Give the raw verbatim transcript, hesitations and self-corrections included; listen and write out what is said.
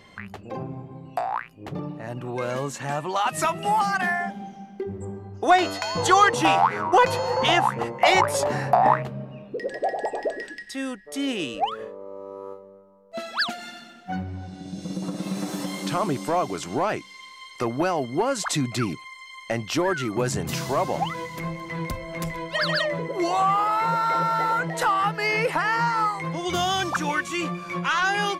And wells have lots of water. Wait, Georgie! What if it's too deep? Tommy Frog was right. The well was too deep, and Georgie was in trouble. Whoa! Tommy, help! Hold on, Georgie. I'll